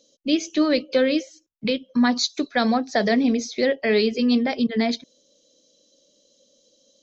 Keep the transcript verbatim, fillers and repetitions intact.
These two victories did much to promote Southern Hemisphere racing in the international.